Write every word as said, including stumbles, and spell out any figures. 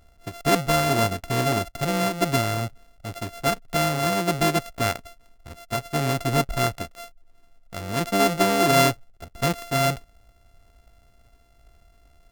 She stood by while the candle was cutting out the gown, and she stopped down one of the biggest scraps and stuffed them into her pocket. And when she was going away, the prince said,